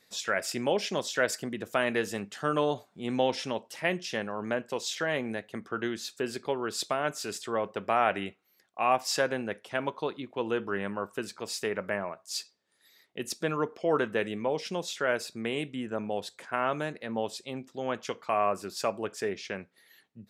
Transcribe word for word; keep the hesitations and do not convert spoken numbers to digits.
stress. Emotional stress can be defined as internal emotional tension or mental strain that can produce physical responses throughout the body, offsetting the chemical equilibrium or physical state of balance. It's been reported that emotional stress may be the most common and most influential cause of subluxation